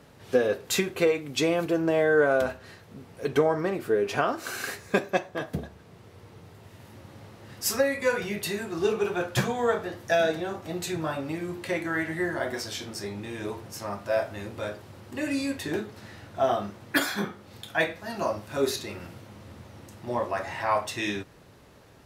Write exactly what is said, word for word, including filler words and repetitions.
The two keg jammed in their uh, dorm mini fridge, huh? So there you go, YouTube. A little bit of a tour of it, uh, you know, into my new kegerator here. I guess I shouldn't say new. It's not that new, but new to YouTube. Um, I planned on posting more of like a how-to